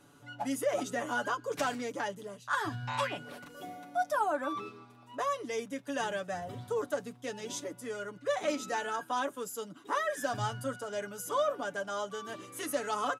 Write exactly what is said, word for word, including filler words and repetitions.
Bizi ejderhadan kurtarmaya geldiler. Ah, evet. Bu doğru. Ben Lady Clarabel. Turta dükkanı işletiyorum. Ve ejderha Farfus'un her zaman turtalarımı sormadan aldığını size rahat